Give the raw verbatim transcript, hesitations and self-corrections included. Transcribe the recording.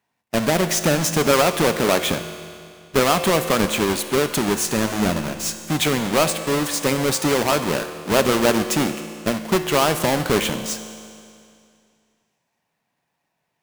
And that extends to their outdoor collection. Their outdoor furniture is built to withstand the elements, featuring rust-proof stainless steel hardware, weather-ready teak, and quick-dry foam cushions.